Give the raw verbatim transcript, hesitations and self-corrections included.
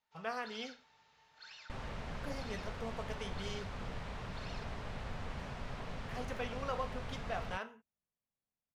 ทางหน้านี้ก็ยังเห็นทำตัวปกติดีใครจะไปรู้ล่ะว่าเขาคิดแบบนั้น